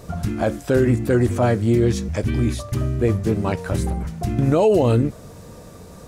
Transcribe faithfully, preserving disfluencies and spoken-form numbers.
At thirty, thirty-five years, at least, they've been my customer. No one